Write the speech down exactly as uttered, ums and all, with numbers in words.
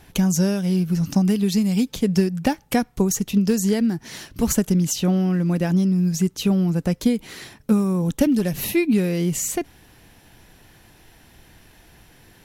quinze heures et vous entendez le générique de Da Capo. C'est une deuxième pour cette émission. Le mois dernier, nous nous étions attaqués au thème de la fugue et cette